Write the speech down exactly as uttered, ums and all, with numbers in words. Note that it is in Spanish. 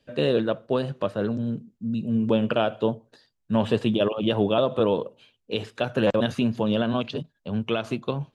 que de verdad puedes pasar un, un buen rato. No sé si ya lo hayas jugado, pero es Castlevania Sinfonía de la Noche, es un clásico.